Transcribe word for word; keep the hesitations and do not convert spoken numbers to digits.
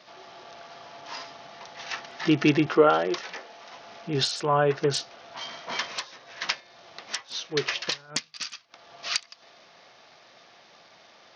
D V D drive. Your slide is switched down.